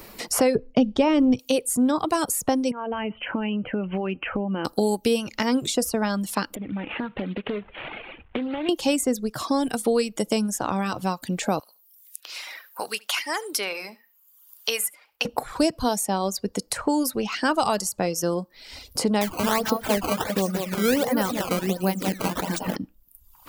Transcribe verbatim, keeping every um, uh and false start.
So again, it's not about spending our lives trying to avoid trauma or being anxious around the fact that it might happen, because in many cases, we can't avoid the things that are out of our control. What we can do is equip ourselves with the tools we have at our disposal to know how to process trauma through and out of it when it happens.